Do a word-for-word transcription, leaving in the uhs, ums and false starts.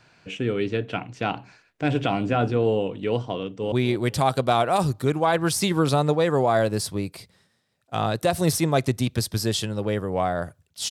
是有一些涨价，但是涨价就有好的多。We we talk about oh good wide receivers on the waiver wire this week. Uh, it definitely seemed like the deepest position in the waiver wire.